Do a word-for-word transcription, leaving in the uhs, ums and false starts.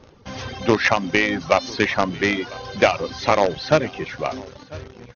دوشنبه و سه‌شنبه در سراسر کشور.